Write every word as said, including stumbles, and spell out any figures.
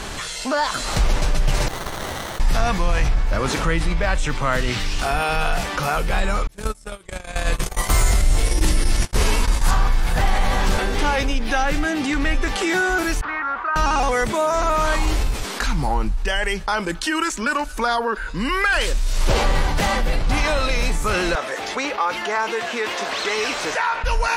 Oh boy, that was a crazy bachelor party. Uh, Cloud Guy don't feel so good. Tiny Diamond, you make the cutest little flower boy. Come on, Daddy, I'm the cutest little flower man. Dearly beloved, we are gathered here today to stop the way.